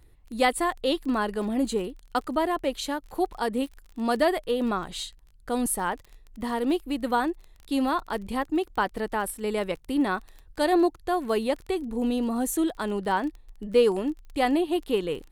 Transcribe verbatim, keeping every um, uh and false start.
याचा एक मार्ग म्हणजे अकबरापेक्षा खूप अधिक मदद ए माश कंसात धार्मिक विद्वान किंवा आध्यात्मिक पात्रता असलेल्या व्यक्तींना करमुक्त वैयक्तिक भूमी महसूल अनुदान देऊन त्याने हे केले.